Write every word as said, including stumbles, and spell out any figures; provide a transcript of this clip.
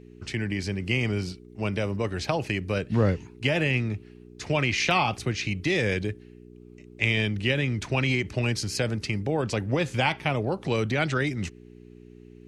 opportunities in a game is when Devin Booker's healthy, but right. getting twenty shots, which he did, and getting twenty-eight points and seventeen boards, like with that kind of workload, DeAndre Ayton's